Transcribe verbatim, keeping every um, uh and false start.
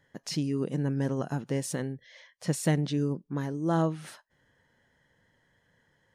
to you in the middle of this and to send you my love